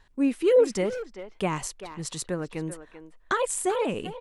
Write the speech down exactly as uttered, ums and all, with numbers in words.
Refused it? Gasped Mister Spillikins. I say,